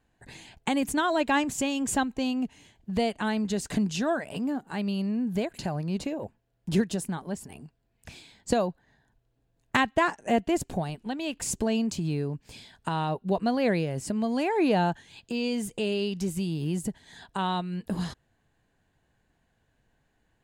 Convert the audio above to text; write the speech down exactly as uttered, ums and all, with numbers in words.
And it's not like I'm saying something that I'm just conjuring. I mean, they're telling you too. You're just not listening. So at that, at this point, let me explain to you uh, what malaria is. So malaria is a disease. Um,